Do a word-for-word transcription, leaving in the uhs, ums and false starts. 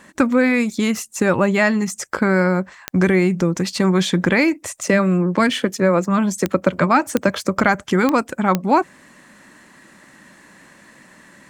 чтобы есть лояльность к грейду. То есть чем выше грейд, тем больше у тебя возможности поторговаться. Так что краткий вывод — работа.